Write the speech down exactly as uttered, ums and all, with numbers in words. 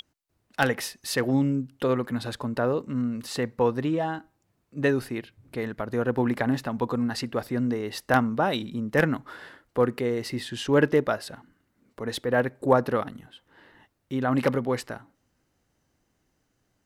Alex, según todo lo que nos has contado, ¿se podría deducir que el Partido Republicano está un poco en una situación de stand-by interno? Porque si su suerte pasa por esperar cuatro años y la única propuesta